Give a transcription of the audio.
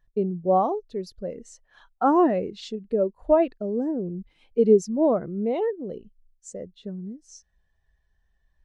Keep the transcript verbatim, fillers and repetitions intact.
In Walter's place, I should go quite alone. It is more manly," said Jonas.